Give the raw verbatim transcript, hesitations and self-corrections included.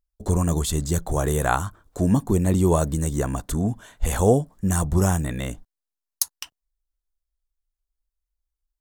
Gũkorwo na gũcenjia kwa rĩera kuma kwĩna riũa nginyagia matu, heho na mbura nene.